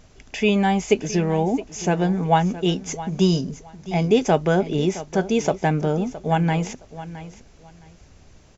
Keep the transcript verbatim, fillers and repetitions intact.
three nine six zero seven one eight D and date of birth is thirty September one nine